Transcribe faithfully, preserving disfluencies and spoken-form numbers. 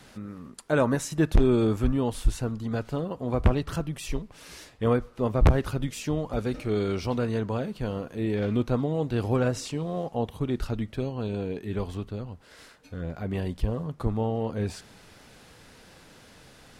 Alors, merci d'être venu en ce samedi matin. On va parler traduction. Et on va, on va parler traduction avec euh, Jean-Daniel Brech, hein, et euh, notamment des relations entre les traducteurs euh, et leurs auteurs euh, américains. Comment est-ce